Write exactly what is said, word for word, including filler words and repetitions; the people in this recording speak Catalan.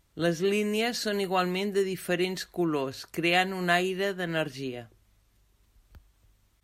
Les línies són igualment de diferents colors, creant un aire d'energia.